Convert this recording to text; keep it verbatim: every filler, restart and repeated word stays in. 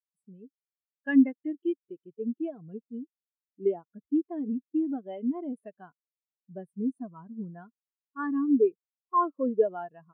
اس نے کنڈکٹر کی ٹکٹنگ کے عمل کی لیاقت کی تعریف کیے بغیر نہ رہ سکا۔ بس میں سوار ہونا آرام دہ اور خوشگوار رہا۔